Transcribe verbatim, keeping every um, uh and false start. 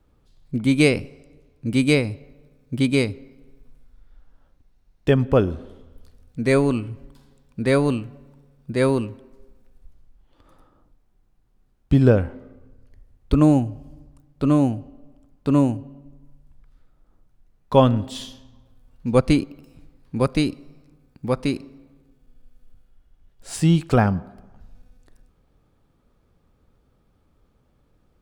Gige, Gige, Gige. Temple. देऊल, देऊल, देऊल. Pillar. तुनु, तुनु, तुनु. Conch. बती, बती, बती. सी क्लैम्प.